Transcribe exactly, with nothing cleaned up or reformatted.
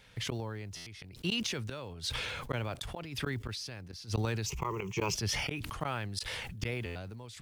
sexual orientation. Each of those were at about twenty-three percent. This is the latest Department of Justice hate crimes data. The most